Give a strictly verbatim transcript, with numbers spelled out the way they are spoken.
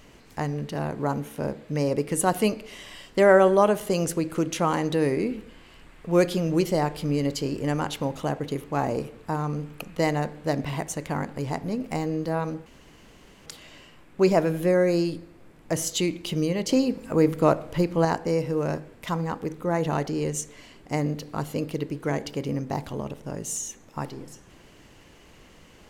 and uh, run for mayor, because I think there are a lot of things we could try and do working with our community in a much more collaborative way um, than, a, than perhaps are currently happening. And um, we have a very astute community. We've got people out there who are coming up with great ideas, and I think it'd be great to get in and back a lot of those ideas.